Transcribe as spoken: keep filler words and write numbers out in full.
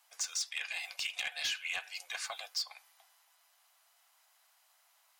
Es wäre hingegen eine schwerwiegende Verletzung.